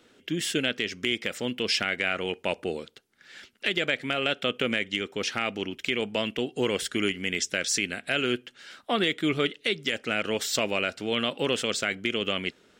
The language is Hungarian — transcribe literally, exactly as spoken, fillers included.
tűzszünet és béke fontosságáról papolt. Egyebek mellett a tömeggyilkos háborút kirobbantó orosz külügyminiszter színe előtt, anélkül, hogy egyetlen rossz szava lett volna Oroszország birodalmi